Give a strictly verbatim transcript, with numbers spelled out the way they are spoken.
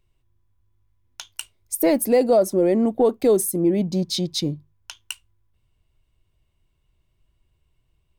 Steeti Lagos nwere nnukwu oke osimiri dị iche iche.